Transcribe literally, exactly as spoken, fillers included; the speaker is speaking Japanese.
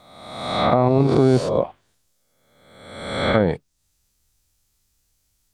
あ、本当ですか。はい。